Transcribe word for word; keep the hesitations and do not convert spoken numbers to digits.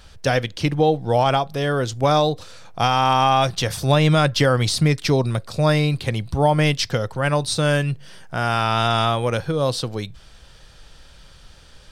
David Kidwell right up there as well. Uh, Jeff Lima, Jeremy Smith, Jordan McLean, Kenny Bromwich, Kirk Reynoldson. Uh, what? Who else have we